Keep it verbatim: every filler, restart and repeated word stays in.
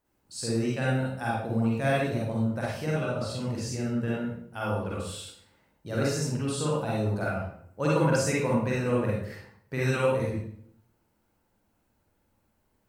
se dedican a comunicar y a contagiar la pasión que sienten a otros, y a veces incluso a educar. Hoy conversé con Pedro Beck. Pedro es